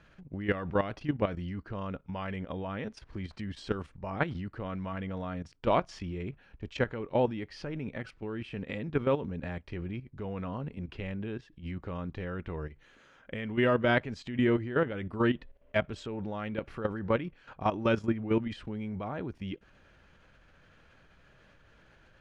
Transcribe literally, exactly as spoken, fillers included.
We are brought to you by the Yukon Mining Alliance. Please do surf by yukon mining alliance dot c a to check out all the exciting exploration and development activity going on in Canada's Yukon Territory. And we are back in studio here. I got a great episode lined up for everybody. Uh, Leslie will be swinging by with the